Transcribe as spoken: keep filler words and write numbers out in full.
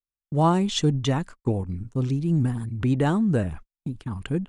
"Why should Jack Gordon, the leading man, be down there?" he countered.